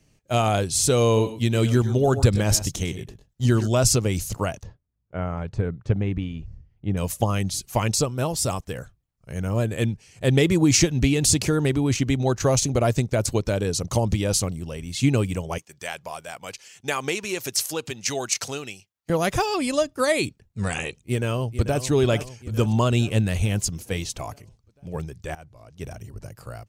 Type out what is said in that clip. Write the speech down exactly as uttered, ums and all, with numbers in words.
Uh, so, you know, you're more domesticated. You're less of a threat uh, to to maybe, you know, find find something else out there. You know, and, and and maybe we shouldn't be insecure. Maybe we should be more trusting, but I think that's what that is. I'm calling B S on you ladies. You know you don't like the dad bod that much. Now, maybe if it's flipping George Clooney, you're like, oh, you look great. Right. You know, you but know, that's really like know, the know, money and the handsome face talking more than the dad bod. Get out of here with that crap.